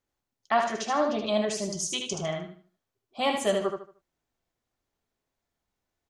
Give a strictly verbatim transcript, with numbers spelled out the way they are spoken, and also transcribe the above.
After challenging Anderson to speak to him, Hansen